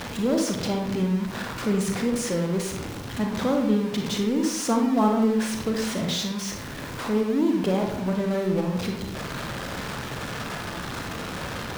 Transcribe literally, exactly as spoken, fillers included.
He also thanked him for his good service and told him to choose some one of his possessions, for he would get whatever he wanted.